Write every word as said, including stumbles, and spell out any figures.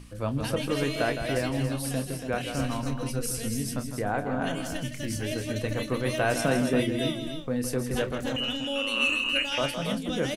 Vamos aproveitar que é um dos centros gastronômicos assim em Santiago, né? Incríveis. A gente tem que aproveitar essa ida aí, conhecer o que dá pra fazer.